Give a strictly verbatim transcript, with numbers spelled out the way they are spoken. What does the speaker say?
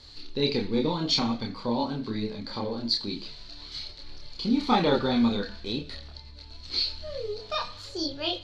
They could wiggle and chomp and crawl and breathe and cuddle and squeak. Can you find our grandmother ape? Let's see, right